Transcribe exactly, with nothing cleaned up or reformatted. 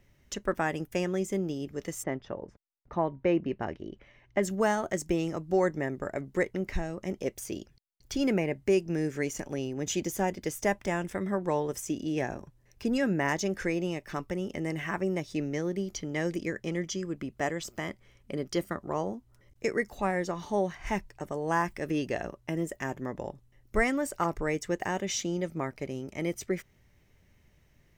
to providing families in need with essentials, called Baby Buggy, as well as being a board member of Brit and Co. and Ipsy. Tina made a big move recently when she decided to step down from her role of C E O. Can you imagine creating a company and then having the humility to know that your energy would be better spent in a different role? It requires a whole heck of a lack of ego and is admirable. Brandless operates without a sheen of marketing, and its ref-